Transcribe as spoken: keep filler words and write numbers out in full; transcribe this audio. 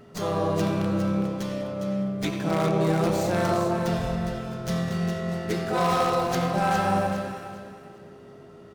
Become yourself, because